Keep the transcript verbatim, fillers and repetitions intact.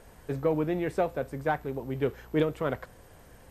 is go within yourself. That's exactly what we do. We don't try to